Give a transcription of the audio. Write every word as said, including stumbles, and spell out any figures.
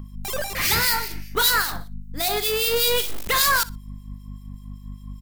Round one, ready, go!